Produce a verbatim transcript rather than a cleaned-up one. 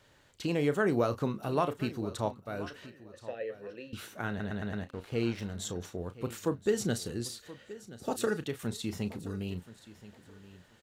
Tina, you're very welcome. A lot of people will talk about a sigh of relief and an occasion and so forth. But for businesses, what sort of a difference do you think it will mean?